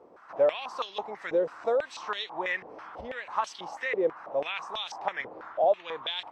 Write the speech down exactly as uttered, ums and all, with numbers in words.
They're also looking for their third straight win here at Husky Stadium, the last loss coming all the way back